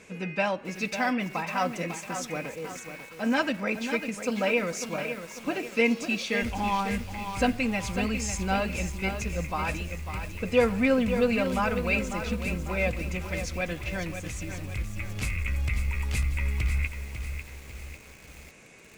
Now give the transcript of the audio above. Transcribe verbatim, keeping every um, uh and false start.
of the belt is determined by how dense the sweater is. Another great trick is to layer a sweater. Put a thin t-shirt on, something that's really snug and fit to the body. But there are really, really a lot of ways that you can wear the different sweater trends this season.